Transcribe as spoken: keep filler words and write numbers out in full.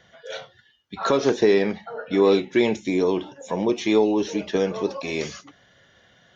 Because of him, you are a green field from which he always returns with game.